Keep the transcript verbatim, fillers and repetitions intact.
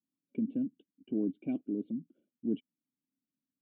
contempt towards capitalism, which